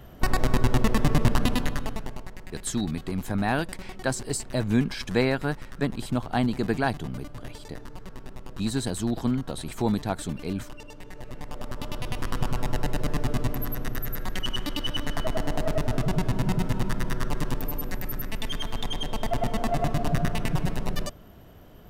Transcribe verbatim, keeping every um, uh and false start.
Dazu mit dem Vermerk, dass es erwünscht wäre, wenn ich noch einige Begleitung mitbrächte. Dieses Ersuchen, das ich vormittags um elf